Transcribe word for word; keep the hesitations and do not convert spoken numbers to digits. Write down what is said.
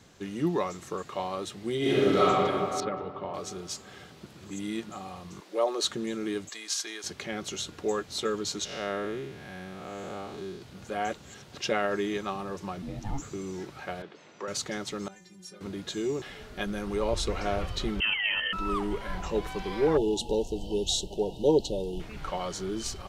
You run for a cause. We adopted several causes. The um, wellness community of D C is a cancer support services charity, and uh, that charity in honor of my mom who had breast cancer in nineteen seventy-two. And then we also have Team Blue and Hope for the Warriors, both of which support military causes.